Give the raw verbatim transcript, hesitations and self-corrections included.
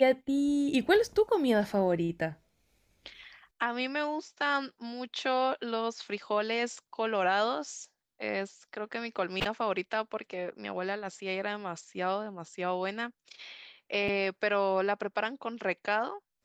¿Y a ti? ¿Y cuál es tu comida favorita? A mí me gustan mucho los frijoles colorados. Es creo que mi comida favorita porque mi abuela la hacía y era demasiado, demasiado buena. Eh, pero la preparan con recado.